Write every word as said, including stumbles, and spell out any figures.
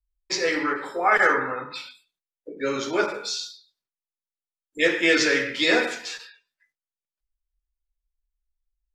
is a requirement that goes with us. It is a gift